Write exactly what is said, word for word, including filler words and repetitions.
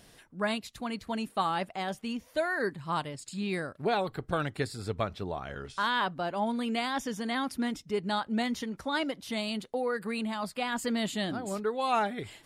ranked twenty twenty-five as the third hottest year. Well, Copernicus is a bunch of liars. Ah, but only NASA's announcement did not mention climate change or greenhouse gas emissions. I wonder why.